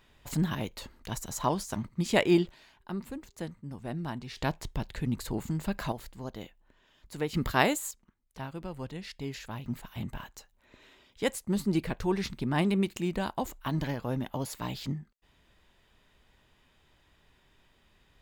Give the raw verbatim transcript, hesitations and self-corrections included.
Offenheit, dass das Haus Sankt Michael am fünfzehnten November an die Stadt Bad Königshofen verkauft wurde. Zu welchem Preis? Darüber wurde Stillschweigen vereinbart. Jetzt müssen die katholischen Gemeindemitglieder auf andere Räume ausweichen.